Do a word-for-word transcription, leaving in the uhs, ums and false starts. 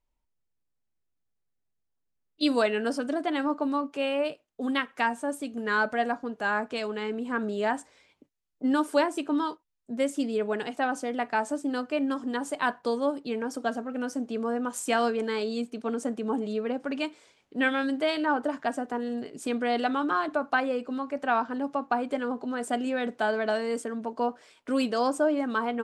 Y bueno, nosotros tenemos como que una casa asignada para la juntada que una de mis amigas no fue así como decidir, bueno, esta va a ser la casa, sino que nos nace a todos irnos a su casa porque nos sentimos demasiado bien ahí, tipo nos sentimos libres, porque normalmente en las otras casas están siempre la mamá, el papá y ahí como que trabajan los papás y tenemos como esa libertad, ¿verdad? De ser un poco ruidosos y demás.